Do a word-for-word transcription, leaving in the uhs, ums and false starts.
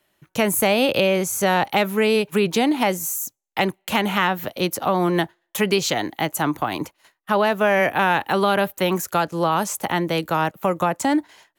can say is uh, every region has and can have its own tradition at some point. However, uh, a lot of things got lost and they got forgotten.